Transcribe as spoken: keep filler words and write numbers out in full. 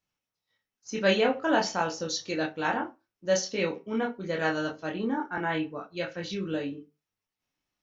Si veieu que la salsa us queda clara, desfeu una cullerada de farina en aigua i afegiu-la-hi.